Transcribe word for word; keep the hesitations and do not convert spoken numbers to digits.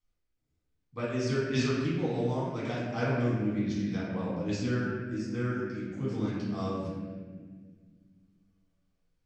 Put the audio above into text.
But is there is there people along like, I I don't know the movie industry that well, but is there is there the equivalent of